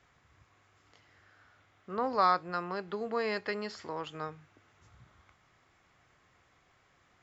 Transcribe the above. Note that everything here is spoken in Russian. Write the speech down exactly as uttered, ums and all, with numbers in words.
ну ладно мы думай это не сложно